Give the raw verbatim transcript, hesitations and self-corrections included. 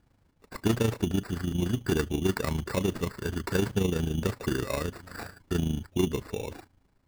Später studierte sie Musikpädagogik am College of Educational and Industrial Arts in Wilberforce.